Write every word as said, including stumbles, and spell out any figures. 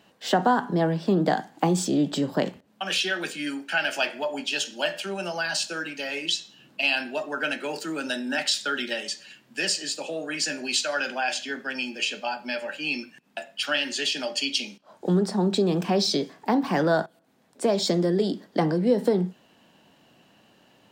Shabbat Merahim 的安息日智慧。I want to share with you kind of like what we just went through in the last thirty days and what we're going to go through in the next thirty days. This is the whole reason we started last year bringing the Shabbat Merahim transitional teaching. 我们从今年开始安排了在神的历两个月份